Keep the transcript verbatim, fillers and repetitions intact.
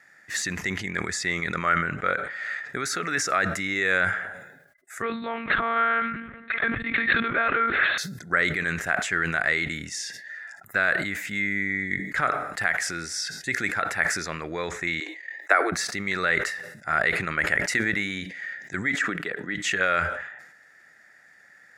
in thinking that we're seeing at the moment, but there was sort of this idea for a long time, and particularly sort of out of Reagan and Thatcher in the eighties, that if you cut taxes, particularly cut taxes on the wealthy, that would stimulate uh, economic activity, the rich would get richer,